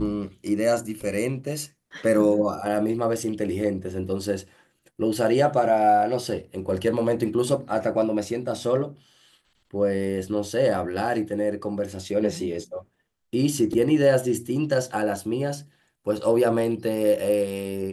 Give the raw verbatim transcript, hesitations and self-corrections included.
mm, ideas diferentes, pero a la misma vez inteligentes. Entonces, lo usaría para, no sé, en cualquier momento, incluso hasta cuando me sienta solo, pues, no sé, hablar y tener conversaciones y eso. Y si tiene ideas distintas a las mías, pues obviamente